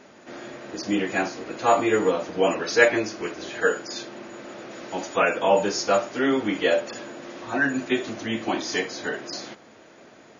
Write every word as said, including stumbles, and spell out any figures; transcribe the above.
This meter cancels with the top meter. We're left with one over seconds with the hertz. Multiply all this stuff through, we get one hundred fifty-three point six hertz.